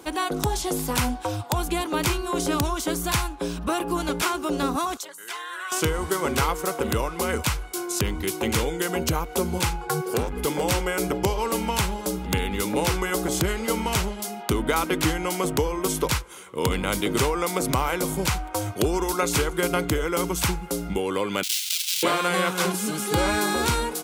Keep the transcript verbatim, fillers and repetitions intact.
Kadar qo'shasan, o'zgarmading o'sha o'shasan, bir kuni qalbimdan o'chasan. Sevgi va nafratim yonmayu, sen ketding o'ngga men chapdaman. Qo'pdimon menda bo'laman, men yomonmi yoki sen yomon. Tugadik kunimiz bo'ldi stop, o'ynadik rolimiz mayli xo'p. G'ururlar sevgidan kelib ustup, bo'lolmay mana yaqin sizlar.